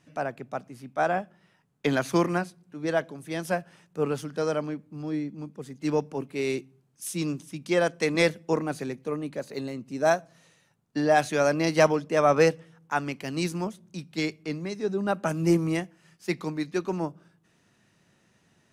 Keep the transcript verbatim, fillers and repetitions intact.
para que participara en las urnas, tuviera confianza, pero el resultado era muy, muy, muy positivo porque sin siquiera tener urnas electrónicas en la entidad, la ciudadanía ya volteaba a ver a mecanismos y que en medio de una pandemia se convirtió como